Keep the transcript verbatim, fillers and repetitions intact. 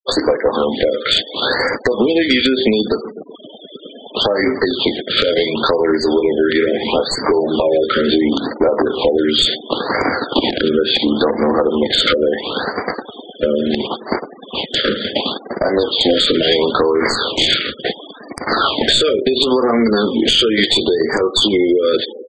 like a home text. But really, you just need to try basic setting colors or whatever. You don't have to go and buy all kinds of elaborate colors unless you don't know how to mix color. Um, I mix most of my own colors. So, this is what I'm going to show you today, how to uh,